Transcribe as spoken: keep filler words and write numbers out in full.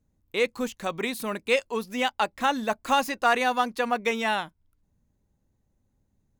ਇਹ ਖੁਸ਼ਖਬਰੀ ਸੁਣ ਕੇ ਉਸ ਦੀਆਂ ਅੱਖਾਂ ਲੱਖਾਂ ਸਿਤਾਰਿਆਂ ਵਾਂਗ ਚਮਕ ਗਈਆਂ।